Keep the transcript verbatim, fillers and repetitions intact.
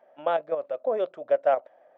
mangĩhota kũhe ũtungata